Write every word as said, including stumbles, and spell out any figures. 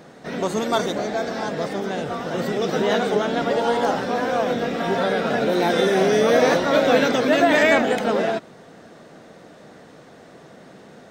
बसूनच मारते बसून नाही सोडायला पाहिजे पहिला